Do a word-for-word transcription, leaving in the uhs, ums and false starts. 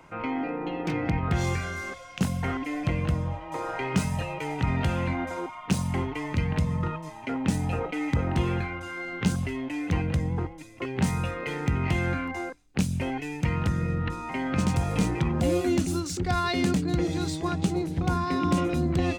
Hey, is the sky, you can just watch me fly on a